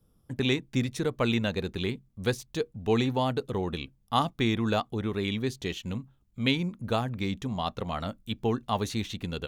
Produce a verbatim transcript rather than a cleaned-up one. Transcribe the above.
ട്ടിലെ തിരുച്ചിറപ്പള്ളി നഗരത്തിലെ west boulevard റോഡിൽ ആ പേരുള്ള ഒരു റെയിൽവേ സ്റ്റേഷനും മെയിൻ ഗാഡ് ഗേറ്റും മാത്രമാണ് ഇപ്പോൾ അവശേഷിക്കുന്നത്.